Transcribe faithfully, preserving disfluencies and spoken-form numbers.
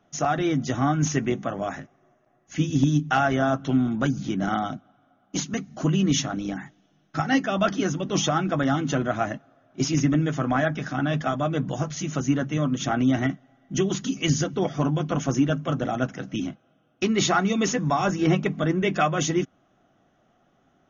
सारे जहान से बेपरवाह है। फीही आयातुम बय्यिनात, इसमें खुली निशानियां हैं। खाना काबा की अज़मत और शान का बयान चल रहा है। इसी ज़िमन में फरमाया कि खाना काबा में बहुत सी फजीलतें और निशानियां हैं जो उसकी इज्जत और हुर्मत और फजीलत पर दलालत करती हैं। इन निशानियों में से बाज ये हैं कि परिंदे काबा शरीफ